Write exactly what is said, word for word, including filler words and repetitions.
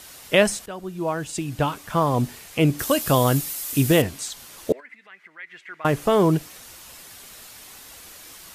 S W R C dot com and click on Events. Or if you'd like to register by phone,